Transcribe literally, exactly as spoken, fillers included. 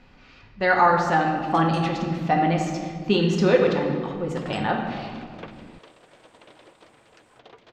There are some fun, interesting feminist themes to it, which I'm always a fan of.